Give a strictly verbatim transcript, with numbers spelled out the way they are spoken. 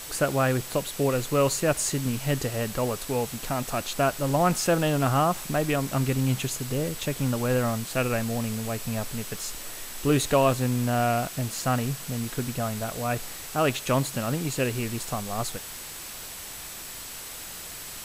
Looks that way with Top Sport as well. South Sydney head-to-head, one dollar twelve. You can't touch that. The line's seventeen and a half. Maybe I'm, I'm getting interested there. Checking the weather on Saturday morning and waking up, and if it's blue skies and uh, and sunny, then you could be going that way. Alex Johnston, I think you said it here this time last week.